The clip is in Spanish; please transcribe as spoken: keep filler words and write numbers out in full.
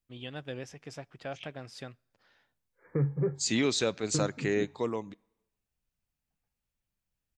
millones de veces que se ha escuchado esta canción. Sí, o sea, pensar que Colombia